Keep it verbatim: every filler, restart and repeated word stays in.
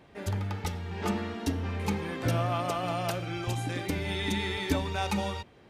Negarlo sería una